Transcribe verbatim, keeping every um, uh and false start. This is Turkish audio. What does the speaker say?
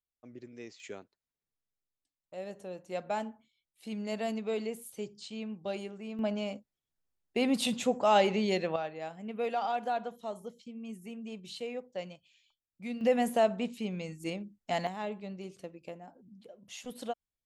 birindeyiz şu an. Evet evet ya ben filmleri hani böyle seçeyim, bayılayım hani benim için çok ayrı yeri var ya. Hani böyle arda arda fazla film izleyeyim diye bir şey yok da hani günde mesela bir film izleyeyim. Yani her gün değil tabii ki hani şu sıra